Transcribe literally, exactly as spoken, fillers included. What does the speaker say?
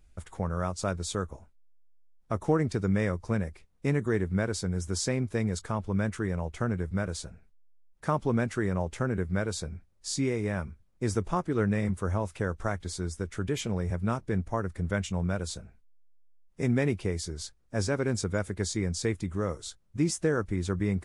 left corner outside the circle. According to the Mayo Clinic, integrative medicine is the same thing as complementary and alternative medicine. Complementary and alternative medicine, C A M, is the popular name for healthcare practices that traditionally have not been part of conventional medicine. In many cases, as evidence of efficacy and safety grows, these therapies are being